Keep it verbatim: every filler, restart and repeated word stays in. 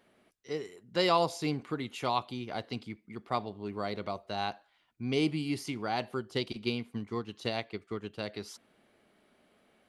It, they all seem pretty chalky. I think you, you're probably right about that. Maybe you see Radford take a game from Georgia Tech if Georgia Tech is